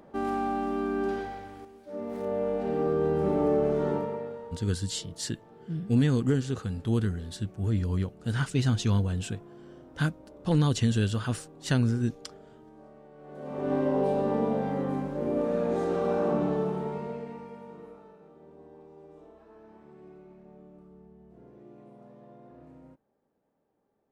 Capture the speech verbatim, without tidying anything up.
这个是其次。嗯、我没有认识很多的人是不会游泳，可是他非常喜欢玩水。他碰到潜水的时候，他像是